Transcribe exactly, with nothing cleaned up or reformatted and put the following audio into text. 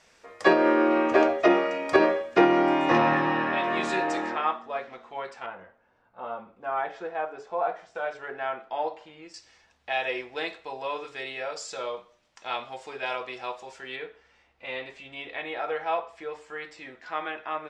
and use it to comp like McCoy Tyner. Um, now I actually have this whole exercise written out in all keys at a link below the video, so um, hopefully that'll be helpful for you. And if you need any other help, feel free to comment on the